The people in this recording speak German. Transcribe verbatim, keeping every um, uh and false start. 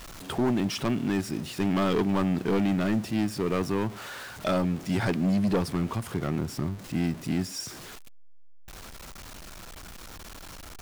Ton entstanden ist, ich denke mal irgendwann Early nineties oder so, ähm, die halt nie wieder aus meinem Kopf gegangen ist. Ne? Die, die ist